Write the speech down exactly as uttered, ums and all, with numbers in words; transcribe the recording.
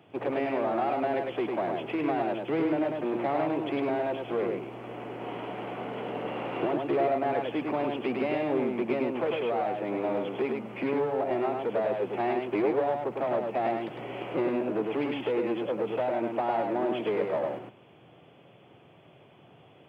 Command, we're on automatic sequence. T-minus three minutes and counting, T-minus three. Once the automatic sequence began, we begin pressurizing those big fuel and oxidizer tanks, the overall propeller tanks, in the three stages of the Saturn five launch vehicle.